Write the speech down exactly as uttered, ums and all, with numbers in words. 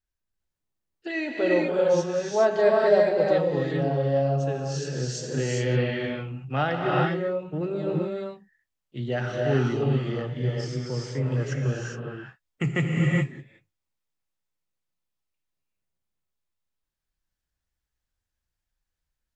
Sí, pero pues igual ya queda poco tiempo, ya es este mayo, junio y ya julio y, y por fin la escuela.